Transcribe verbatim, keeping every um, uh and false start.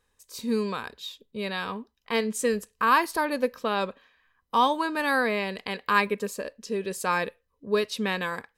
It's too much, you know? And since I started the club, all women are in, and I get to to decide which men are